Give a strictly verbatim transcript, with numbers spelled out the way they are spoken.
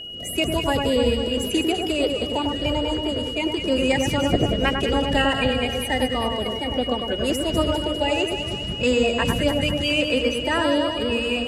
Ciertos eh, principios que están plenamente vigentes y que hoy día son más que nunca eh, necesarios, como por ejemplo el compromiso con nuestro país, eh, hacer de que el Estado eh,